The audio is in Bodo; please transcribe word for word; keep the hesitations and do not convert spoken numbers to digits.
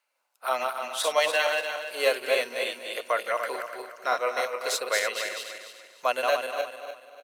आं समायना एयारबिएनबि एपार्टमेन्टखौ नागारनायाव गोसो बायाखै मानोना